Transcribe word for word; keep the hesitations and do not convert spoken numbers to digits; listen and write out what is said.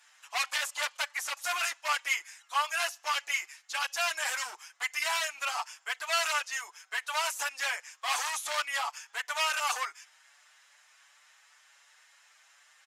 और देश की अब तक की सबसे बड़ी पार्टी कांग्रेस पार्टी, चाचा नेहरू, बिटिया इंदिरा, बेटवा राजीव, बेटवा संजय, बहू सोनिया, बेटवा राहुल,